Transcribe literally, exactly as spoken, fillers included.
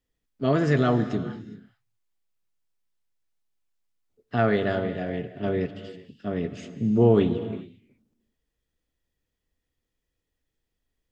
Vamos a hacer la última. A ver, a ver, a ver, a ver, a ver. Voy.